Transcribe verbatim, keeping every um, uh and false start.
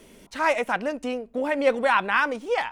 ใช่ไอสัตว์เรื่องจริงกูให้เมียกูไปอาบน้ำไอ้เหี้ย